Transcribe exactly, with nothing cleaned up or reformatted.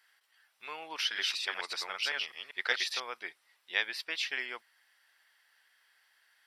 Мы улучшили систему водоснабжения и качество воды и обеспечили ее